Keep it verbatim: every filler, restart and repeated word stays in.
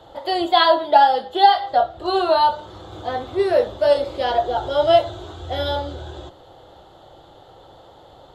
three thousand dollar jet that blew up, and he was very sad at that moment. Um,